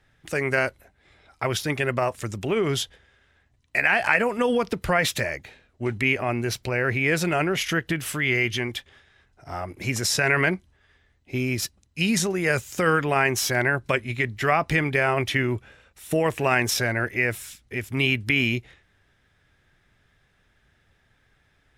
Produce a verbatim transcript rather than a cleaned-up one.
thing that I was thinking about for the Blues, and I, I don't know what the price tag would be on this player. He is an unrestricted free agent. Um, he's a centerman. He's easily a third-line center, but you could drop him down to fourth-line center if if need be.